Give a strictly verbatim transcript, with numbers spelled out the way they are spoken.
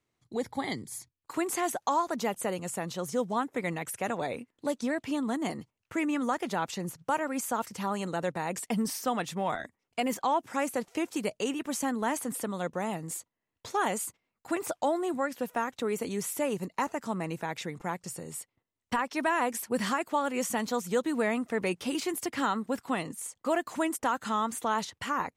with Quince. Quince has all the jet-setting essentials you'll want for your next getaway, like European linen, premium luggage options, buttery soft Italian leather bags, and so much more. And is all priced at fifty to eighty percent less than similar brands. Plus, Quince only works with factories that use safe and ethical manufacturing practices. Pack your bags with high-quality essentials you'll be wearing for vacations to come with Quince. Go to quince.com slash pack